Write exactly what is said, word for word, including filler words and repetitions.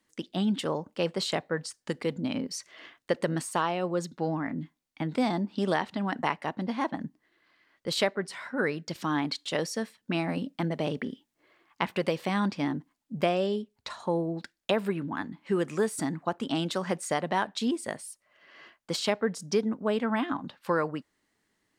the angel gave the shepherds the good news that the Messiah was born, and then he left and went back up into heaven. The shepherds hurried to find Joseph, Mary, and the baby. After they found him, they told everyone who would listen what the angel had said about Jesus. The shepherds didn't wait around for a week.